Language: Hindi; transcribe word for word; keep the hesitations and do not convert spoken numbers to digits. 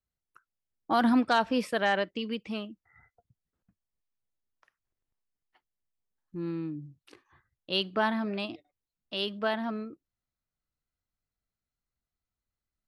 और हम काफी शरारती भी थे। हम्म। एक बार हमने एक बार हम